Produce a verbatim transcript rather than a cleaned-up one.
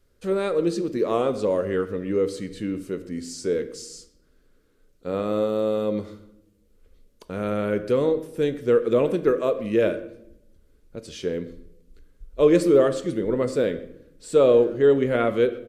For that, let me see what the odds are here from U F C two fifty-six. Um, I don't think they're. I don't think they're up yet. That's a shame. Oh, yes, they are. Excuse me. What am I saying? So here we have it.